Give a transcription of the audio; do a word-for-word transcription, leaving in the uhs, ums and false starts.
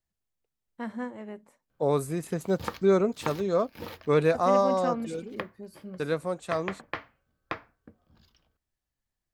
Aha, evet. O zil sesine tıklıyorum, çalıyor. Böyle Ha, telefon aa çalmış diyorum. gibi yapıyorsunuz. Telefon çalmış